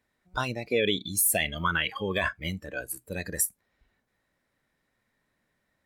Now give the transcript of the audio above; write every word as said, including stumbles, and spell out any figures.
パイだけより一切飲まない方がメンタルはずっと楽です。